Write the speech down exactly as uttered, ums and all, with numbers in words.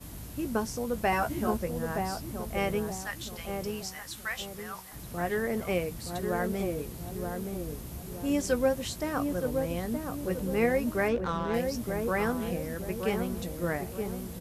He bustled about helping us, about helping adding us, such dainties as fresh milk, butter, and eggs to our menu. He is a rather stout little man with merry gray eyes and brown hair beginning to gray.